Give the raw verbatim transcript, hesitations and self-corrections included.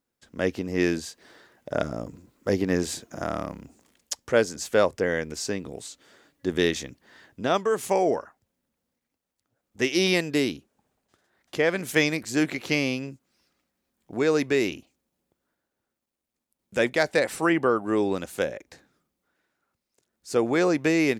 making his um, making his um, presence felt there in the singles division. Number four, the E and D. Kevin Phoenix, Zuka King, Willie B. They've got that Freebird rule in effect. So Willie B and